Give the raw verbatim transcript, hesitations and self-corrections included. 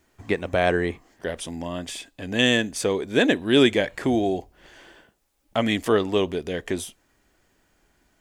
getting a battery, grab some lunch, and then so then it really got cool. I mean, for a little bit there, because